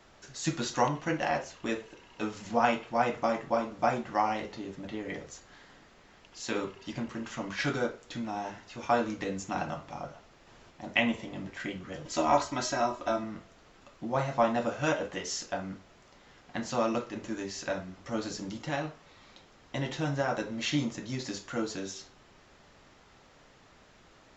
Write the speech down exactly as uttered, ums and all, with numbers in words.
super strong print ads with a wide, wide, wide, wide, wide variety of materials. So you can print from sugar to, to highly dense nylon powder, and anything in between really. So I asked myself, um, why have I never heard of this? Um, and so I looked into this um, process in detail, and it turns out that machines that use this process